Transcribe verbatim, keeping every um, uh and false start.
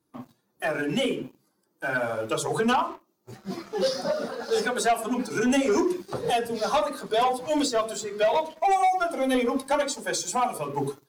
En René, uh, dat is ook een naam. Dus ik heb mezelf genoemd René Roep. En toen had ik gebeld om mezelf, dus ik bel op. Hallo, met René Roep, kan ik Sylvester Zwaneveld boeken?